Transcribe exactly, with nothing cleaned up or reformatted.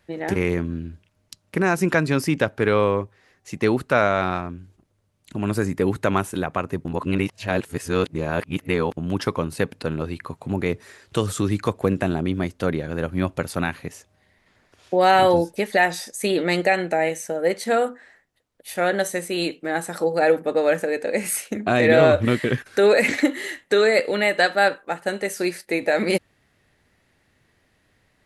Mira. que, mm, que nada, hacen cancioncitas, pero si te gusta, como no sé, si te gusta más la parte como ya el fecedor de Aguirre o mucho concepto en los discos, como que todos sus discos cuentan la misma historia, de los mismos personajes. Wow, Entonces, qué flash. Sí, me encanta eso. De hecho, yo no sé si me vas a juzgar un poco por eso que te voy a decir, ay, no, pero no creo. tuve, tuve una etapa bastante Swiftie también.